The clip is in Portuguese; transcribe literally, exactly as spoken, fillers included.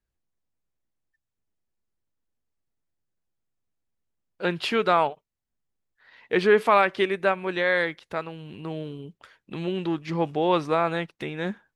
Until Dawn. Eu já ouvi falar aquele da mulher que tá num, num, num mundo de robôs lá, né? Que tem, né?